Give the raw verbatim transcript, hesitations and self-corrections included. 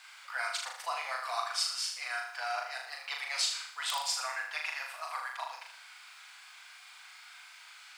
from flooding our caucuses and, uh, and, and giving us results that aren't indicative of a republic.